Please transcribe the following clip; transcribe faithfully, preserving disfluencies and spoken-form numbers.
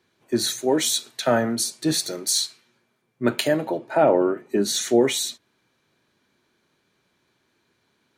is force times distance. Mechanical power is force